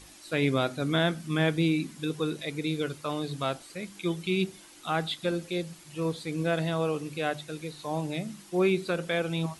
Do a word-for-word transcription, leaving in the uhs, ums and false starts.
सही बात है। मैं मैं भी बिल्कुल एग्री करता हूँ इस बात से, क्योंकि आजकल के जो सिंगर हैं और उनके आजकल के सॉन्ग हैं, कोई सर पैर नहीं